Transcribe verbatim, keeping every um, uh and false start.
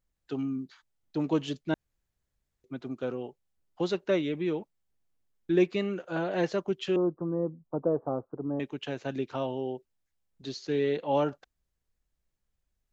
तुम तुमको जितना में तुम करो, हो सकता है ये भी हो, लेकिन ऐसा कुछ तुम्हें पता है शास्त्र में कुछ ऐसा लिखा हो जिससे और